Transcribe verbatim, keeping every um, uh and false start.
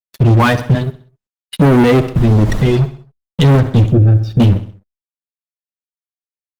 To the wise man, she related in detail everything he had seen.